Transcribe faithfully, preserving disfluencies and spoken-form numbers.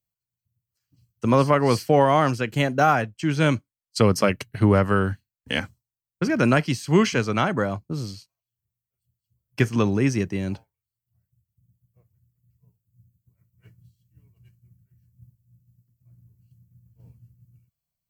The motherfucker with four arms that can't die. Choose him. So it's like whoever. Yeah. He's got the Nike swoosh as an eyebrow. This is gets a little lazy at the end.